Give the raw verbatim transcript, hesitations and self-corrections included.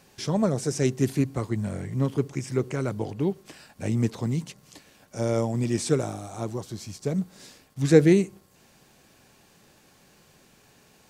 chambre. Alors ça, ça a été fait par une, une entreprise locale à Bordeaux, la Imetronic. Euh, on est les seuls à, à avoir ce système. Vous avez